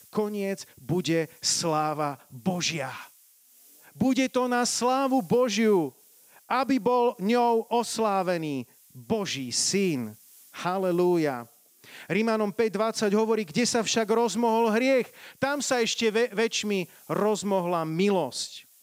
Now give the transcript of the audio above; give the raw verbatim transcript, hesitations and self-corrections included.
koniec bude sláva Božia. Bude to na slávu Božiu, aby bol ňou oslávený Boží syn. Halelúja. Rímanom päť dvadsať hovorí, kde sa však rozmohol hriech, tam sa ešte ve- väčšmi rozmohla milosť.